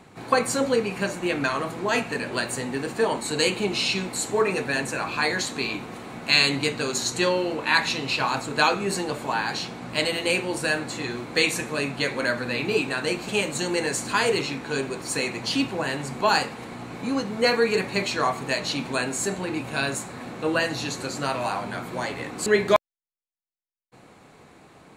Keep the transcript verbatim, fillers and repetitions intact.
Quite simply because of the amount of light that it lets into the film. So they can shoot sporting events at a higher speed and get those still action shots without using a flash, and it enables them to basically get whatever they need. Now, they can't zoom in as tight as you could with, say, the cheap lens, but you would never get a picture off with that cheap lens simply because the lens just does not allow enough light in. So